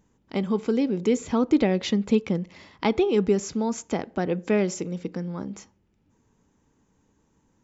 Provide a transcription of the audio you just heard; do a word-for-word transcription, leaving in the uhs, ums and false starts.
And hopefully with this healthy direction taken, I think it'll be a small step but a very significant one.